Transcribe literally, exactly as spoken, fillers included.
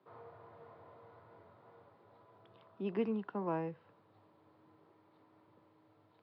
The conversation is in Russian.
игорь николаев